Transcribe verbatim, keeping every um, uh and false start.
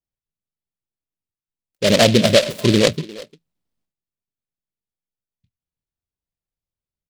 يعني اقدم اداء دكتور دلوقتي؟